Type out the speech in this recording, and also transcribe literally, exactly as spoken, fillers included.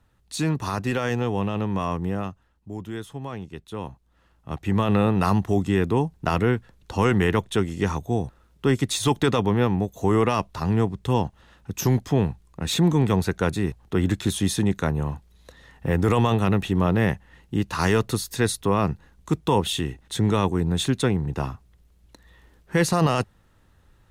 찐 바디라인을 원하는 마음이야 모두의 소망이겠죠. 아, 비만은 남 보기에도 나를 덜 매력적이게 하고 또 이렇게 지속되다 보면 뭐 고혈압, 당뇨부터 중풍, 심근경색까지 또 일으킬 수 있으니까요. 에, 늘어만 가는 비만에 이 다이어트 스트레스 또한 끝도 없이 증가하고 있는 실정입니다. 회사나